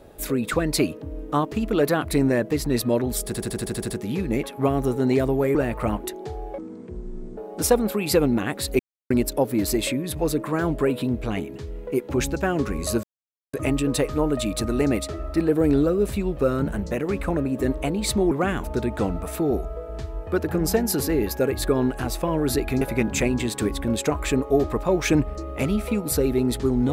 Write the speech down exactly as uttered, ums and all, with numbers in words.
three twenty. Are people adapting their business models to the unit rather than the other way aircraft? The seven thirty-seven MAX, ignoring its obvious issues, was a groundbreaking plane. It pushed the boundaries of engine technology to the limit, delivering lower fuel burn and better economy than any small aircraft that had gone before. But the consensus is that it's gone as far as it can. Significant changes to its construction or propulsion, any fuel savings will not